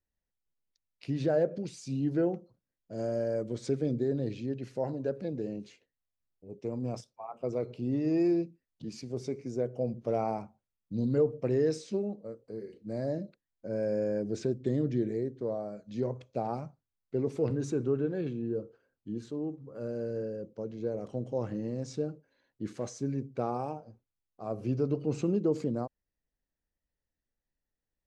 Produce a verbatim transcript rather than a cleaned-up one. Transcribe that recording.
que já é possível é, você vender energia de forma independente. Eu tenho minhas placas aqui e se você quiser comprar no meu preço, eh, eh, né, eh, você tem o direito a, de optar pelo fornecedor de energia. Isso eh, pode gerar concorrência e facilitar a vida do consumidor final.